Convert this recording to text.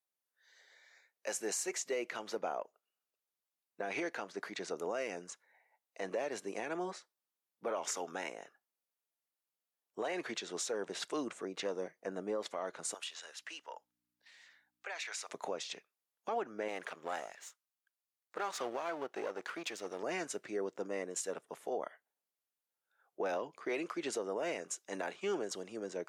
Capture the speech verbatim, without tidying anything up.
As this sixth day comes about, now here comes the creatures of the lands, and that is the animals, but also man. Land creatures will serve as food for each other and the meals for our consumption as people. But ask yourself a question. Why would man come last? But also, why would the other creatures of the lands appear with the man instead of before? Well, creating creatures of the lands and not humans when humans are